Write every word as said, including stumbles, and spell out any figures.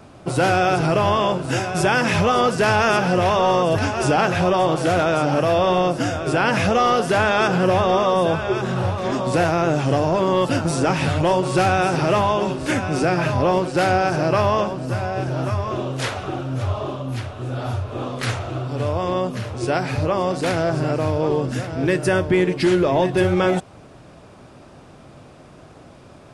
زهرا زهرا زهرا زهرا زهرا زهرا زهرا زهرا زهرا زهرا زهرا زهرا زهرا زهرا necə bir gül aldım mən